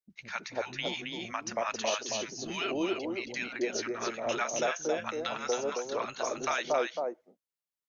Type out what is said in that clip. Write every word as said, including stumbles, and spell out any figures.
Die Kategorie mathematisches Symbol, die medienregionale Klasse, anderes naturales Zeichen.